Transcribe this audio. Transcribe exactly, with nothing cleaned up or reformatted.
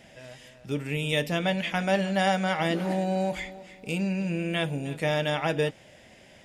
ذرية من حملنا مع نوح إنه كان عبد